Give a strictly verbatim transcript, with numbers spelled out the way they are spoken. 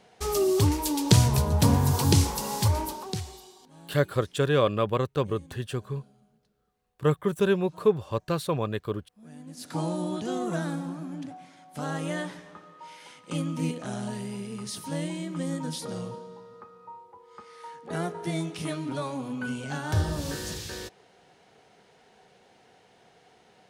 ଶିକ୍ଷା ଖର୍ଚ୍ଚରେ ଅନବରତ ବୃଦ୍ଧି ଯୋଗୁଁ ପ୍ରକୃତରେ ମୁଁ ଖୁବ୍ ହତାଶ ମନେ କରୁଛି।